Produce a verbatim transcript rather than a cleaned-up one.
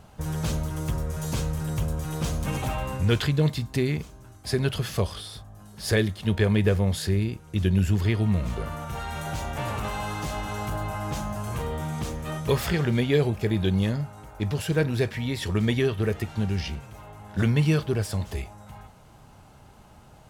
Notre identité, c'est notre force, celle qui nous permet d'avancer et de nous ouvrir au monde. Offrir le meilleur aux Calédoniens et pour cela nous appuyer sur le meilleur de la technologie, le meilleur de la santé.